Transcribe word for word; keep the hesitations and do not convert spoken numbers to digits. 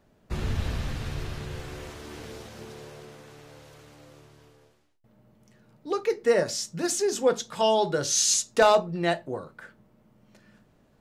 Look at this. This is what's called a stub network.